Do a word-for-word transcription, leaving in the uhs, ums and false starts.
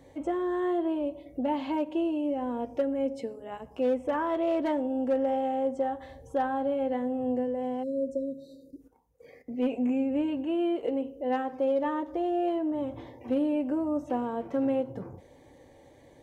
जा रे बहकी रात में चुरा के सारे रंग ले जा, सारे रंग ले जा। भीगी भीगी राते राते मैं भीगू साथ में तू।